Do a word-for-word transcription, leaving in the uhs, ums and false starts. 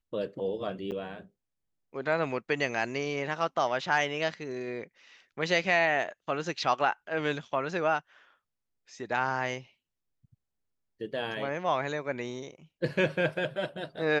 เปิดโผก่อนดีวะถ้าสมมติเป็นอย่างนั้นนี่ถ้าเขาตอบว่าใช่นี่ก็คือไม่ใช่แค่ความรู้สึกช็อกละเออเป็นความรู้สึกว่าเสียดายจะได้ ทำไมไม่บอกให้เร็วกว่านี้ เออ